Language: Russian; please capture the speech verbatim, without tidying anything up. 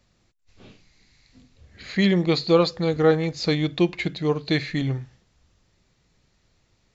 фильм государственная граница ютуб четвертый фильм